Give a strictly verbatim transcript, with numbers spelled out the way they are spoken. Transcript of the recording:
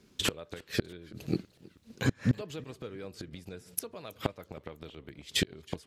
dwudziestolatek, dobrze prosperujący biznes. Co pana pcha tak naprawdę, żeby iść w posłanki?